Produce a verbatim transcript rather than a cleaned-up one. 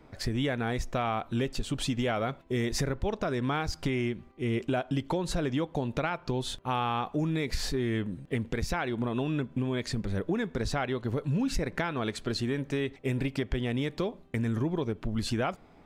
accedían a esta leche subsidiada. Eh, se reporta además que eh, la Liconza le dio contratos a un ex eh, empresario, bueno, no un, no un ex empresario, un empresario que fue muy cercano al expresidente Enrique Peña Nieto en el rubro de publicidad.